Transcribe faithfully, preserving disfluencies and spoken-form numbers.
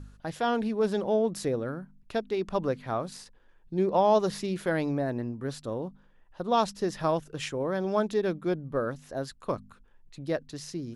I found he was an old sailor, kept a public house, knew all the seafaring men in Bristol, had lost his health ashore and wanted a good berth as cook to get to sea.